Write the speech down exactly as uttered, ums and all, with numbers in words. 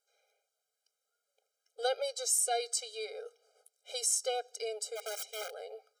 Let me just say to you, he stepped into his healing.